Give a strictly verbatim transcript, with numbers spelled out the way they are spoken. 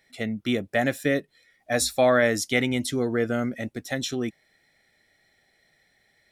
can be a benefit as far as getting into a rhythm and potentially